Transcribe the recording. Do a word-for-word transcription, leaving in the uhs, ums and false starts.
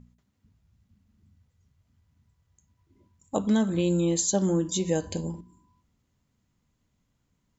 обновление самой девятого